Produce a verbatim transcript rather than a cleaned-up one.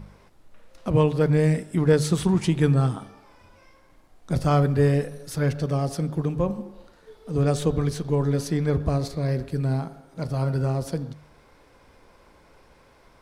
അപ്പോൾ തന്നെ ഇവിടെ ശുശ്രൂഷിക്കുന്ന കർത്താവിൻ്റെ ശ്രേഷ്ഠദാസൻ കുടുംബം, അതുപോലെ അസോബിളിസ് ഗോഡിലെ സീനിയർ പാസ്റ്ററായിരിക്കുന്ന കർത്താവിൻ്റെ ദാസൻ